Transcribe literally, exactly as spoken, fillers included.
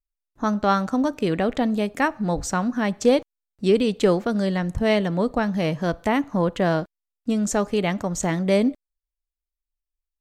Hoàn toàn không có kiểu đấu tranh giai cấp một sống hai chết. Giữa địa chủ và người làm thuê là mối quan hệ hợp tác hỗ trợ. Nhưng sau khi Đảng Cộng sản đến,